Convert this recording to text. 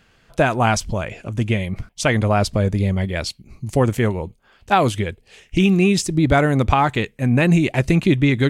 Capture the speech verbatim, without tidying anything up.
That last play of the game, second to last play of the game, I guess, before the field goal, that was good. He needs to be better in the pocket, and then he, I think he'd be a good